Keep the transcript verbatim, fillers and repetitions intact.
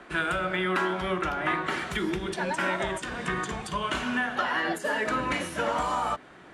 เธอไม่รู้เมื่อไรดูฉันเทให้เธอถึงทุ่มทนนะแต่เธอก็ไม่สน